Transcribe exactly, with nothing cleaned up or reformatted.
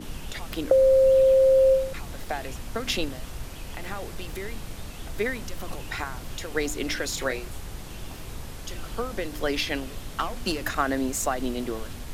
talking how the Fed is approaching this and how it would be very, a very difficult path to raise interest rates to curb inflation without the economy sliding into a recession.